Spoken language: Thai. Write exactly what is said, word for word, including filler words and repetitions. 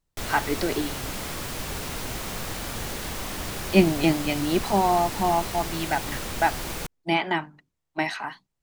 ผัดด้วยตัวเองอย่างอย่างอย่างนี้พอพอพอมีแบบหนังแบบแนะนำไหมคะ